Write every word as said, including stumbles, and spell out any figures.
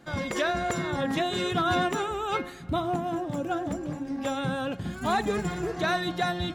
Gel ceylanım, maranım gel. Ay gülüm gel gel